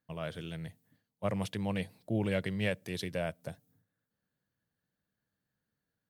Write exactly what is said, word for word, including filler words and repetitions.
alaisille, niin varmasti moni kuulijakin miettii sitä, että